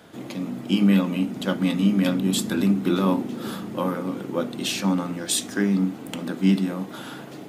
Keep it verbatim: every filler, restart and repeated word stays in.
You can email me, drop me an email, use the link below or what is shown on your screen on the video.